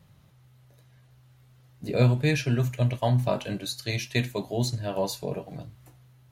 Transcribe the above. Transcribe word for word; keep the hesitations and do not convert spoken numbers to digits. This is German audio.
Die europäische Luft- und Raumfahrtindustrie steht vor großen Herausforderungen.